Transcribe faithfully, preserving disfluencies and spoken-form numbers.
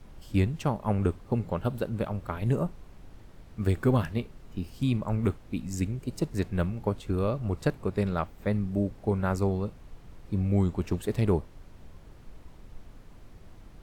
khiến cho ong đực không còn hấp dẫn với ong cái nữa. Về cơ bản ấy, thì khi mà ong đực bị dính cái chất diệt nấm có chứa một chất có tên là phenbuconazole ấy, thì mùi của chúng sẽ thay đổi.